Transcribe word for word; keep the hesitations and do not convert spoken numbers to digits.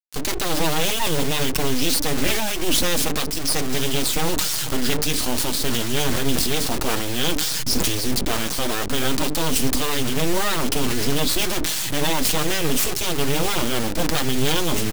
C'était en janvier, l'écologiste Grégory Doucet fait partie de cette délégation. Objectif, renforcer les liens d'amitié franco-arméniens. Cette visite permettra de rappeler l'importance du travail du mémoire autour du génocide et réaffirmer le soutien de l'U E envers le peuple arménien dans une